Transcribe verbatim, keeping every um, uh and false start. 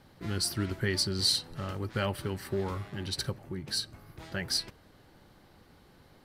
this through the paces uh, with Battlefield four in just a couple weeks. Thanks.